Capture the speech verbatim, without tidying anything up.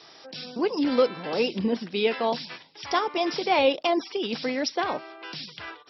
Wouldn't you look great in this vehicle? Stop in today and see for yourself.